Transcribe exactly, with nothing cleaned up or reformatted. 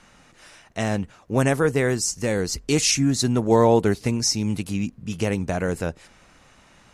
And whenever there's there's issues in the world or things seem to be getting better, the